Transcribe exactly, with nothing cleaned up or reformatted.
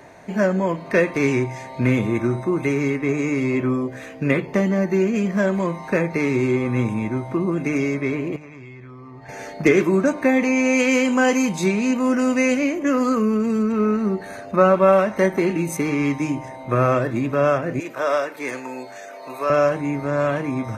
దేహమొక్కటే నేరుపులే వేరు నెట్టన దేహమొక్కటే నేరుపులే వేరు దేవుడొక్కడే మరి జీవులు వేరు వావాత తెలిసేది వారి వారి భాగ్యము వారి వారి